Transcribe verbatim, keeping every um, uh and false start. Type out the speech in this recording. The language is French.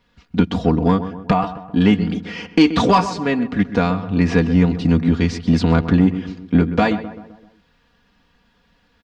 de trop loin par l'ennemi. Et trois semaines plus tard, les Alliés ont inauguré ce qu'ils ont appelé le by